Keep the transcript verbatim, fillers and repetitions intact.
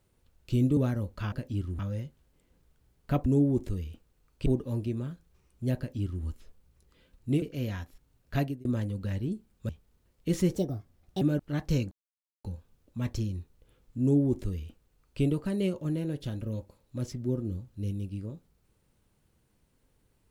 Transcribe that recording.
kendo waro kaka iruwe kap no wuothoe pod ongima nyaka iruoth ni e yath ka gidhi manyo gari e sechego ema ratego matin no wuothoe kendo kane oneno chandruok ma sibuorno ne nigigo